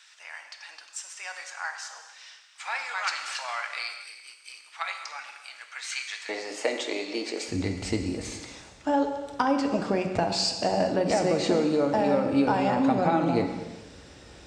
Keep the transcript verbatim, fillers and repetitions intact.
They are independent, since the others are. So, why are you running for a? Why are you running in a procedure that is essentially elitist and insidious? Well, I didn't create that uh, legislation. Yeah, but sure, you're, you're, you're, um, you're compounding it.